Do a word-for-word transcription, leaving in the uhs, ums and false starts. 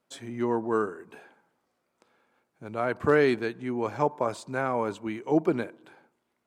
to your word. And I pray that you will help us now as we open it